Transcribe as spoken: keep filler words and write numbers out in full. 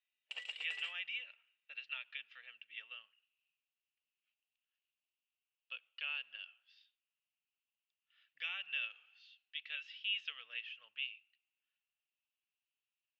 He has no idea that it's not good for him to be alone. But God knows. God knows because he's a relational being.